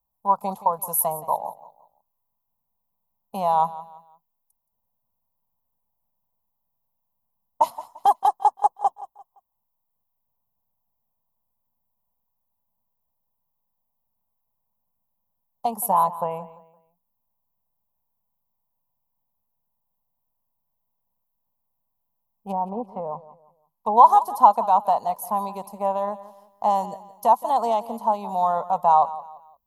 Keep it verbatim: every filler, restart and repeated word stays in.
working towards the same goal. Yeah. Exactly. Yeah, me too. But we'll have to talk about that next time we get together. And definitely I can tell you more about